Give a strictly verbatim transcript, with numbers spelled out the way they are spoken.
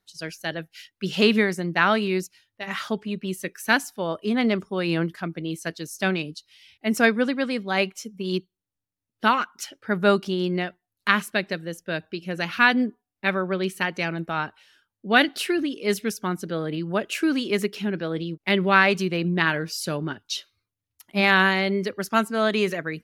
which is our set of behaviors and values that help you be successful in an employee-owned company such as StoneAge. And so I really, really liked the thought-provoking aspect of this book because I hadn't ever really sat down and thought, what truly is responsibility? What truly is accountability? And why do they matter so much? And responsibility is everything.